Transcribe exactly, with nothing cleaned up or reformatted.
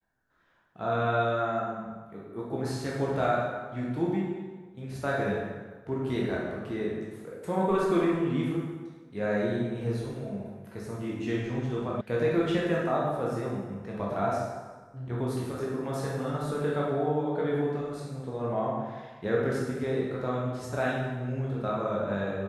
Ah, eu, eu comecei a cortar YouTube e Instagram. Por quê, cara? Porque f- foi uma coisa que eu li num livro, e aí, em resumo, questão de jejum de dopamina, que até que eu tinha tentado fazer um, um tempo atrás, eu Uhum. consegui fazer por uma semana, só que acabou, eu acabei voltando assim muito ao normal. E aí eu percebi que, que eu tava me distraindo muito, eu tava